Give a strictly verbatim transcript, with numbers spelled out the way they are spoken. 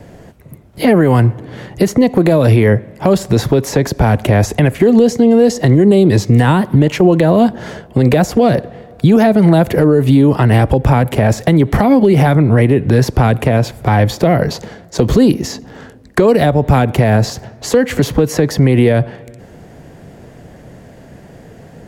Hey everyone, it's Nick Wagella here, host of the Split Six podcast, and if you're listening to this and your name is not Mitchell Wagella, well then guess what? You haven't left a review on Apple Podcasts, and you probably haven't rated this podcast five stars. So please, go to Apple Podcasts, search for Split Six Media,